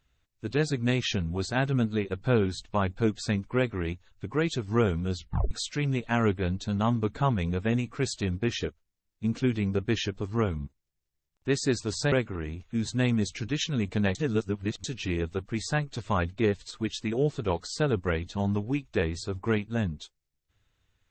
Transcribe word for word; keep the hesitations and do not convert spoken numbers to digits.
The designation was adamantly opposed by Pope Saint Gregory, the Great of Rome, as extremely arrogant and unbecoming of any Christian bishop, including the Bishop of Rome. This is the Saint Gregory, whose name is traditionally connected with the liturgy of the pre-sanctified gifts which the Orthodox celebrate on the weekdays of Great Lent.